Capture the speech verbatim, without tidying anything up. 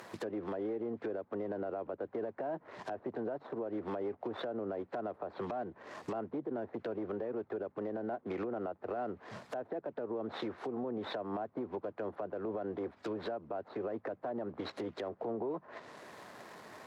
fito arivo mahery ny toeram-ponena narava tanteraka, fitonjato sy roa arivo mahery kosa no nahitana fahasimbana. Manodidina ny fito arivo indray ireo toeram-ponenana milona anaty rano. Tafiakatra roa amby sivifolo moa ny samy maty vokatry ny fandalovan'ny Rivodoza Batsiray Katany amin'ny distrikt Ankongo.